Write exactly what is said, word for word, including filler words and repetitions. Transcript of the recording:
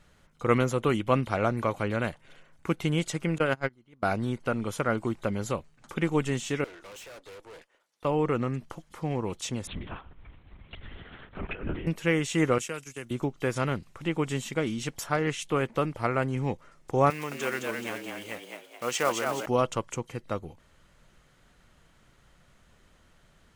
그러면서도 이번 반란과 관련해 푸틴이 책임져야 할 일이 많이 있다는 것을 알고 있다면서 프리고진 씨를 러시아 내부에 떠오르는 폭풍으로 칭했습니다. 한편 트레이시 러시아 주재 미국 대사는 프리고진 씨가 이십사일 시도했던 반란 이후 보안 문제를 논의하기 위해 러시아 외무부와 접촉했다고